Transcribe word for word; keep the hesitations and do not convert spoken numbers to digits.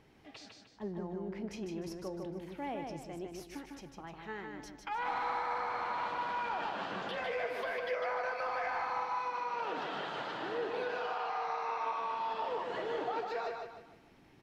A long, continuous golden thread is then extracted by hand. Ah! Get your finger out of my ass! No! I just...